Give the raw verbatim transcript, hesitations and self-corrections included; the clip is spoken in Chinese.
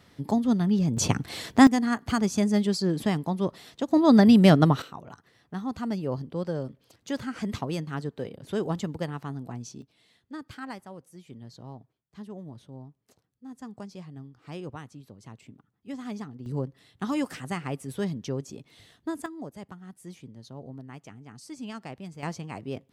工作能力很强，但跟他他的先生就是虽然工作就工作能力没有那么好啦，然后他们有很多的，就他很讨厌他就对了，所以完全不跟他发生关系。那他来找我咨询的时候，他就问我说，那这样关系还能还有办法继续走下去吗？因为他很想离婚，然后又卡在孩子，所以很纠结。那当我在帮他咨询的时候，我们来讲一讲，事情要改变，谁要先改变？